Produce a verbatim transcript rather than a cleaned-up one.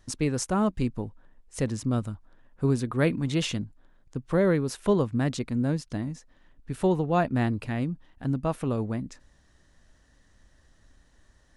"Must be the Star People," said his mother, who was a great magician. The prairie was full of magic in those days, before the white man came and the buffalo went.